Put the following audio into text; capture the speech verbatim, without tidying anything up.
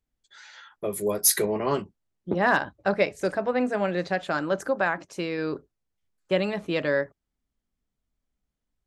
of what's going on. Yeah. Okay. So a couple things I wanted to touch on. Let's go back to getting the theater